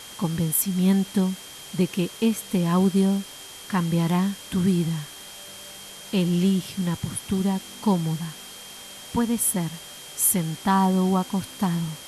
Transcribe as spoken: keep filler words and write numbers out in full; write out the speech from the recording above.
convencimiento de que este audio cambiará tu vida. Elige una postura cómoda. Puede ser sentado o acostado.